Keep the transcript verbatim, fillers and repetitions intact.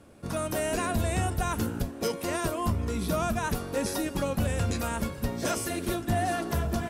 Câmera lenta, eu quero me jogar nesse problema. Já sei que o dedo vai